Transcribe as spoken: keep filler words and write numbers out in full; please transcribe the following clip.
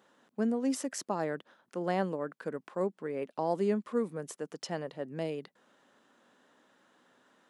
When the lease expired, the landlord could appropriate all the improvements that the tenant had made.